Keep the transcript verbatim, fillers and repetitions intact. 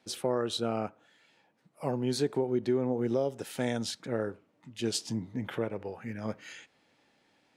As far as uh, our music, what we do and what we love, the fans are just in- incredible, you know.